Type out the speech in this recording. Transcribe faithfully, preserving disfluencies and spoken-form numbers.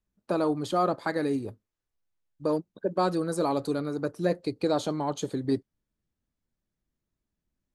حتى لو مش اقرب حاجه ليا، بقوم واخد بعضي ونازل على طول. انا بتلكك كده عشان ما اقعدش في البيت.